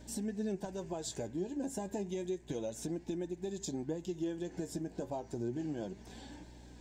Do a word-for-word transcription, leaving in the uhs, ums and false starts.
Simidinin tadı başka. Diyorum ya, zaten gevrek diyorlar. Simit demedikleri için belki gevrekle simit de farklıdır, bilmiyorum.